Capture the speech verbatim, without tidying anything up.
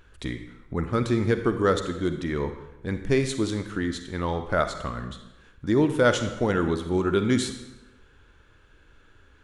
D. When hunting had progressed a good deal and pace was increased in all pastimes, the old-fashioned pointer was voted a nuisance.